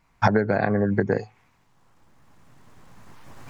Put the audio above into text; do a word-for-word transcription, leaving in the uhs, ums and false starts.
حاببها يعني من البداية.